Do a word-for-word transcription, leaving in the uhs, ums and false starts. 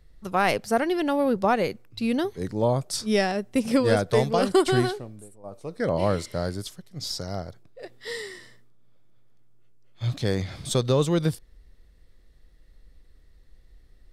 the vibes. I don't even know where we bought it. Do you know? Big Lots. Yeah, I think it was. Yeah, don't buy trees from Big Lots. Look at ours, guys. It's freaking sad. Okay, so those were the. Th